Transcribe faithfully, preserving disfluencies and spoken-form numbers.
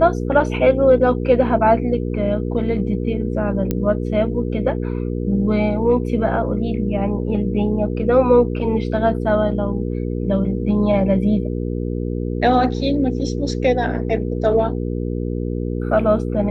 خلاص خلاص حلو، لو كده هبعتلك آه، كل الديتيلز على الواتساب وكده. و- وانتي بقى قوليلي يعني ايه الدنيا وكده، وممكن نشتغل سوا لو لو الدنيا لذيذة. اه اكيد مفيش مشكلة، احب طبعا. خلاص تمام.